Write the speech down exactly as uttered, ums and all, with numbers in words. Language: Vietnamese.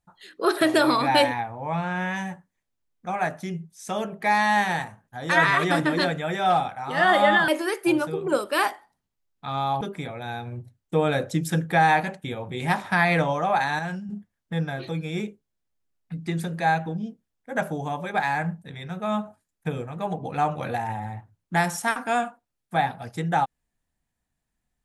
Ôi Ôi rồi. là quá, đó là chim sơn ca, thấy chưa, nhớ À, chưa, nhớ chưa, nhớ chưa nhớ rồi, nhớ rồi, đó. tôi thích tin Hồi nó xưa cũng được á. ờ, cứ kiểu là tôi là chim sơn ca các kiểu vì hát hay đồ đó bạn, nên là tôi nghĩ chim sơn ca cũng rất là phù hợp với bạn, tại vì nó có, thường nó có một bộ lông gọi là đa sắc á, vàng ở trên đầu.